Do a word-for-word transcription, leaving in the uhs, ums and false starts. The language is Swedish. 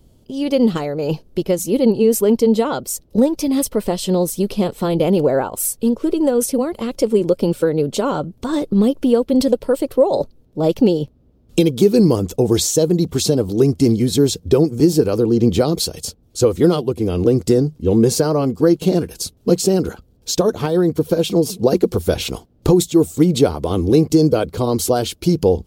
You didn't hire me because you didn't use LinkedIn Jobs. LinkedIn has professionals you can't find anywhere else, including those who aren't actively looking for a new job, but might be open to the perfect role, like me. In a given month, over seventy percent of LinkedIn users don't visit other leading job sites. So if you're not looking on LinkedIn, you'll miss out on great candidates, like Sandra. Start hiring professionals like a professional. Post your free job on linkedin dot com slash people